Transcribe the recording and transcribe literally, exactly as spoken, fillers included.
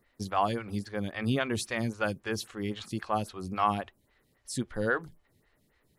his value, and he's gonna and he understands that this free agency class was not superb.